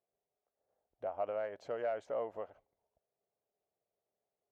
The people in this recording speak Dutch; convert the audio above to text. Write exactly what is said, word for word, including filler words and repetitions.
Daar hadden wij het zojuist over.